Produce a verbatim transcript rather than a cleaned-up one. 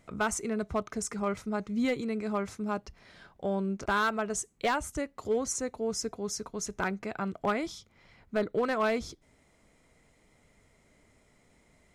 was ihnen der Podcast geholfen hat, wie er ihnen geholfen hat. Und da mal das erste große, große, große, große Danke an euch, weil ohne euch